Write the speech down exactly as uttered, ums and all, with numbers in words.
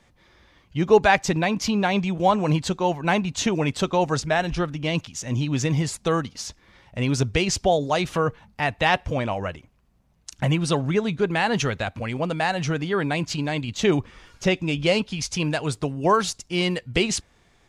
You go back to nineteen ninety-one when he took over, ninety-two when he took over as manager of the Yankees, and he was in his thirties. And he was a baseball lifer at that point already. And he was a really good manager at that point. He won the Manager of the Year in nineteen ninety-two, taking a Yankees team that was the worst in baseball.